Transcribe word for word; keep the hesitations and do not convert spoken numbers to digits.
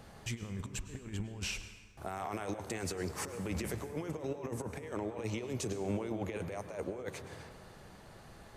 υγειονομικούς περιορισμούς. Uh, I know lockdowns are incredibly difficult and we've got a lot of repair and a lot of healing to do and we will get about that work.